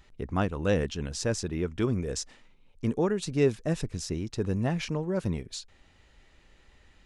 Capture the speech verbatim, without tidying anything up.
It might allege a necessity of doing this in order to give efficacy to the national revenues.